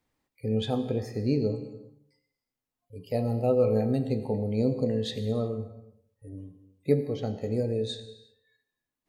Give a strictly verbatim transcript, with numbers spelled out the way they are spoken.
que nos han precedido y que han andado realmente en comunión con el Señor en tiempos anteriores,